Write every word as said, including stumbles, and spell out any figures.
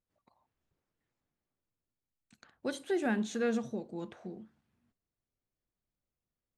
我最喜欢吃的是火锅兔。